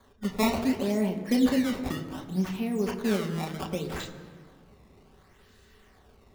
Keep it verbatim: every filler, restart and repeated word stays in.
The frosty air had crimsoned his cheeks, and his hair was curling on his face.